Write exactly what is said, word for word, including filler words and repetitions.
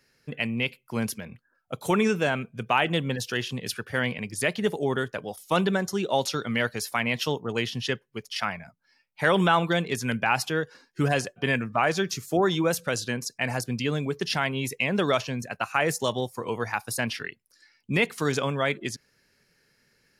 and Nick Glinsman. According to them, the Biden administration is preparing an executive order that will fundamentally alter America's financial relationship with China. Harold Malmgren is an ambassador who has been an advisor to four U S presidents and has been dealing with the Chinese and the Russians at the highest level for over half a century. Nick, for his own right, is